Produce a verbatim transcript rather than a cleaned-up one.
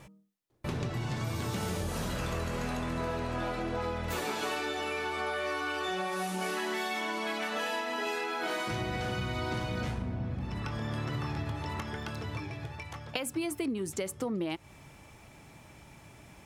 S B S ਦੇ news desk ਤੋਂ ਮੈਂ